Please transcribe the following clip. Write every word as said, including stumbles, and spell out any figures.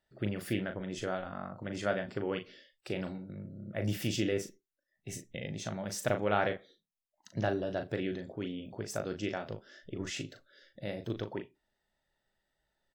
Quindi un film, come diceva, come dicevate anche voi, che non, è difficile es, eh, diciamo estrapolare dal, dal periodo in cui, in cui è stato girato e uscito. Eh, tutto qui.